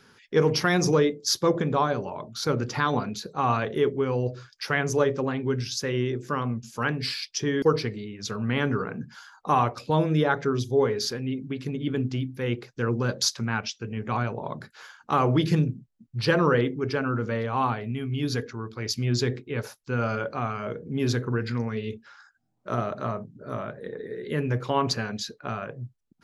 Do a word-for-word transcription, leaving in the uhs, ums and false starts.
It'll translate spoken dialogue. So the talent, uh, it will translate the language, say, from French to Portuguese or Mandarin, uh, clone the actor's voice, and we can even deep fake their lips to match the new dialogue. Uh, we can generate with generative A I new music to replace music if the uh, music originally uh, uh, uh, in the content uh,